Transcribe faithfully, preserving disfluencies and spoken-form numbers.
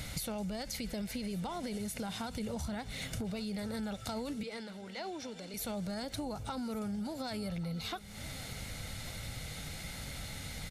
صعوبات في تنفيذ بعض الإصلاحات الأخرى، مبينا أن القول بأنه لا وجود لصعوبات هو أمر مغاير للحق.